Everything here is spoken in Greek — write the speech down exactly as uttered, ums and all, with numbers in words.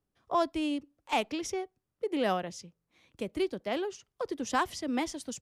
ότι έκλεισε την τηλεόραση. Και τρίτο τέλος, ότι τους άφησε μέσα στο σπίτι.